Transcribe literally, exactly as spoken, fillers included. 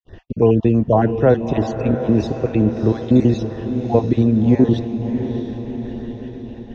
building by protesting municipal employees who are being used